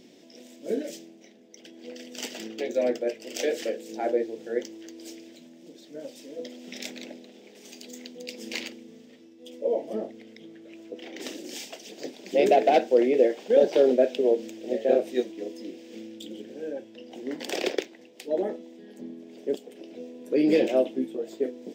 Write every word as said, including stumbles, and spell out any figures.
What is it? Exotic vegetable chip, but it's Thai basil curry. It smells good. Oh, wow. It ain't that bad for you either. Really? Just serving vegetables. I don't feel guilty. Yeah. Mm-hmm. Walmart? Yep. But you can get it at health food source too.